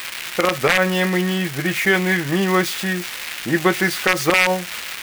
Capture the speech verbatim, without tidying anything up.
страдания мы не изречены в милости, ибо Ты сказал: